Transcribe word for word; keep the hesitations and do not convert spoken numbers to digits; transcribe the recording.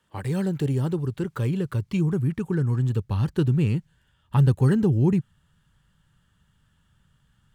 அடையாளம் தெரியாத ஒருத்தர் கையில கத்தியோட வீட்டுக்குள்ள நுழைஞ்சத பார்த்ததுமே அந்த குழந்தை ஓடி